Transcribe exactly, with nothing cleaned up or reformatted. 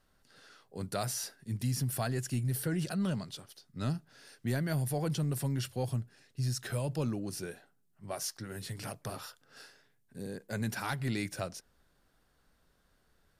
Und das in diesem Fall jetzt gegen eine völlig andere Mannschaft. Ne? Wir haben ja vorhin schon davon gesprochen, dieses Körperlose, was Mönchengladbach äh, an den Tag gelegt hat.